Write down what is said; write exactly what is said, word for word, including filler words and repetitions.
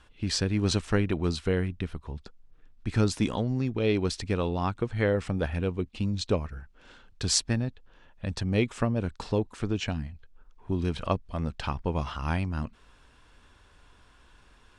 He said he was afraid it was very difficult, because the only way was to get a lock of hair from the head of a king's daughter, to spin it, and to make from it a cloak for the giant, who lived up on the top of a high mountain.